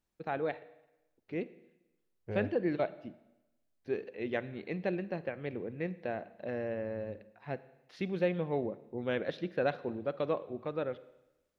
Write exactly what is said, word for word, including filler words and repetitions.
بتاع الواحد. اوكي. فانت اوكي. دلوقتي ت- يعني انت اللي انت هتعمله ان انت آه، هتسيبه زي ما هو وما يبقاش ليك تدخل، وده قضاء وقدر